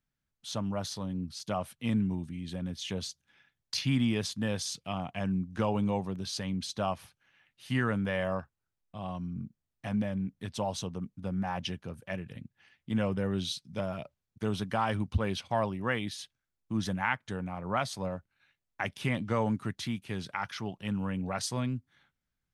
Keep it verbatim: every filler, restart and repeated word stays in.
some wrestling stuff in movies, and it's just tediousness uh, and going over the same stuff here and there. Um, and then it's also the the magic of editing. You know, there was the there was a guy who plays Harley Race, who's an actor, not a wrestler. I can't go and critique his actual in-ring wrestling,